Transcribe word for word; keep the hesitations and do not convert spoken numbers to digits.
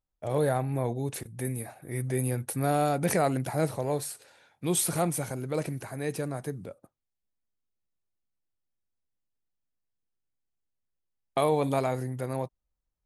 اهو يا عم موجود في الدنيا. ايه الدنيا انت؟ انا داخل على الامتحانات خلاص. نص خمسة، خلي بالك امتحاناتي انا هتبدأ. اه والله العظيم ده انا